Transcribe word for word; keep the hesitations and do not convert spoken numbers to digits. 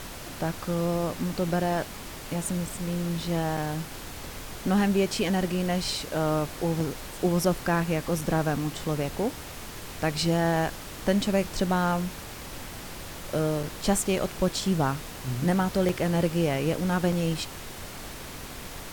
tak uh, mu to bere, já si myslím, že mnohem větší energii než uh, v uvozovkách jako zdravému člověku. Takže ten člověk třeba uh, častěji odpočívá, mm. nemá tolik energie, je unavenější.